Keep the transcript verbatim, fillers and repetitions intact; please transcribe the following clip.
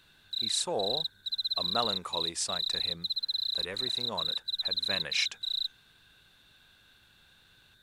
He saw, a melancholy sight to him, that everything on it had vanished.